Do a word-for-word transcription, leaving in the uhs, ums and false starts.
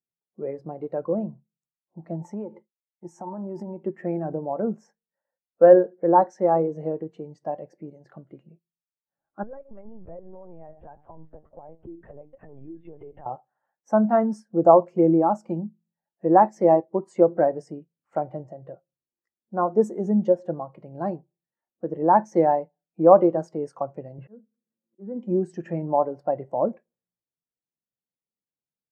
Where is my data going? Who can see it? Is someone using it to train other models? Well, Relax A I is here to change that experience completely. Unlike many well-known A I platforms that quietly collect and use your data, sometimes without clearly asking, Relax A I puts your privacy front and center. Now, this isn't just a marketing line. With Relax A I, your data stays confidential, isn't used to train models by default,